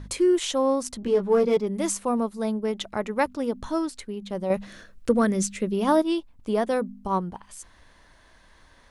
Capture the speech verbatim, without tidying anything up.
Two shoals to be avoided in this form of language are directly opposed to each other. The one is triviality, the other bombast.